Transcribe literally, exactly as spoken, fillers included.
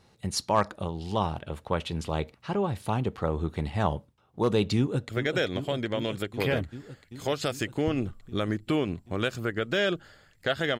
and spark a lot of questions like, how do I find a pro who can help? Will they do a... וגדל, נכון? דיברנו על זה קודם. ככל שהסיכון למיתון הולך וגדל, ככה גם